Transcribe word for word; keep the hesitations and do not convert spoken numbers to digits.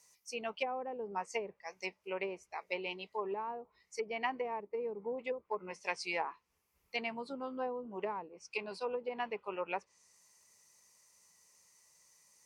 sino que ahora los más cerca, de Floresta, Belén y Poblado, se llenan de arte y orgullo por nuestra ciudad. Tenemos unos nuevos murales que no solo llenan de color las